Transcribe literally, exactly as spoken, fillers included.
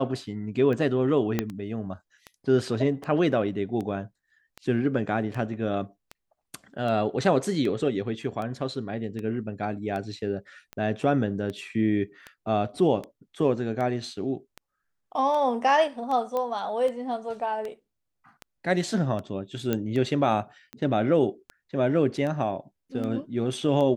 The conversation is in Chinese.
不行，你给我再多肉我也没用嘛。就是首先它味道也得过关，就是日本咖喱它这个呃，我像我自己有时候也会去华人超市买点这个日本咖喱啊这些的，来专门的去呃做做这个咖喱食物。哦，咖喱很好做嘛，我也经常做咖喱。咖喱是很好做，就是你就先把先把肉先把肉煎好，就有的时候